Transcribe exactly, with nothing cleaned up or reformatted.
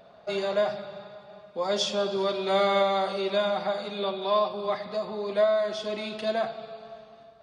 هادي له وأشهد أن لا إله إلا الله وحده لا شريك له